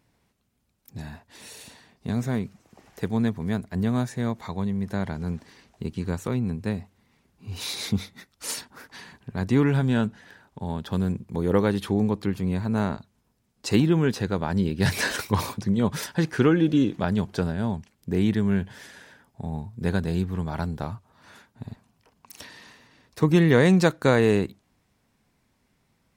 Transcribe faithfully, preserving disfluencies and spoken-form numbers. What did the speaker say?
네, 항상 대본에 보면 안녕하세요 박원입니다라는 얘기가 써 있는데 라디오를 하면 어, 저는 뭐 여러 가지 좋은 것들 중에 하나 제 이름을 제가 많이 얘기한다는 거거든요. 사실 그럴 일이 많이 없잖아요. 내 이름을 어, 내가 내 입으로 말한다. 네. 독일 여행 작가의